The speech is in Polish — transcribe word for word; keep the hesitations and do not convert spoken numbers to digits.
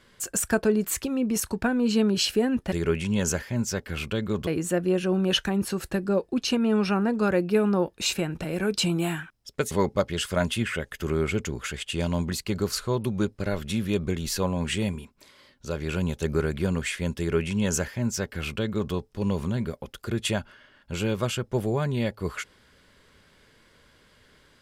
z katolickimi biskupami Ziemi Świętej. Tej rodzinie zachęca każdego do... Zawierzył mieszkańców tego uciemiężonego regionu świętej rodzinie. Specjalnie papież Franciszek, który życzył chrześcijanom Bliskiego Wschodu, by prawdziwie byli solą ziemi. Zawierzenie tego regionu świętej rodzinie zachęca każdego do ponownego odkrycia, że wasze powołanie jako chrześcijan